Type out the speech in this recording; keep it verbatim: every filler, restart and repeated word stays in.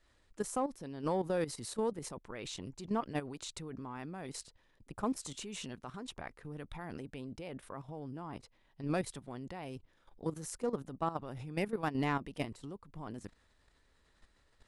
The Sultan and all those who saw this operation did not know which to admire most, the constitution of the hunchback who had apparently been dead for a whole night and most of one day, or the skill of the barber whom everyone now began to look upon as a